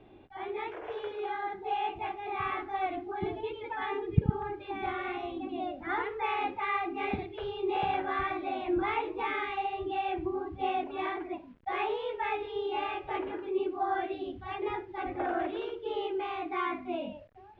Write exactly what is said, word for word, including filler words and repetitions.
पनडुब्बियों से टकराकर पुलकित पंख टूट जाएंगे, हम बहता जल पीने वाले मर जाएंगे भूखे प्यासे। कहीं बनी है कटुकनी बोरी कनक कटोरी की मैदा से।